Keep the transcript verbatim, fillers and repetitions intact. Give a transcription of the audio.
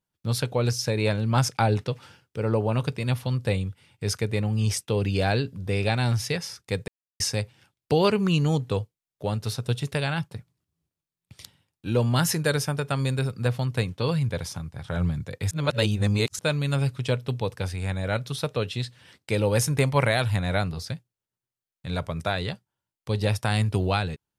No sé cuál sería el más alto, pero lo bueno que tiene Fontaine es que tiene un historial de ganancias que te dice por minuto cuántos satoshis te ganaste. Lo más interesante también de, de Fontaine, todo es interesante realmente, es y de mi ex terminas de escuchar tu podcast y generar tus satoshis, que lo ves en tiempo real generándose en la pantalla, pues ya está en tu wallet.